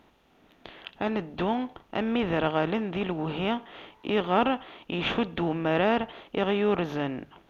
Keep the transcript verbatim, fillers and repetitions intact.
Ad neddu am iderɣalen di lewhi, iɣer icudd umrar iɣ yurzen.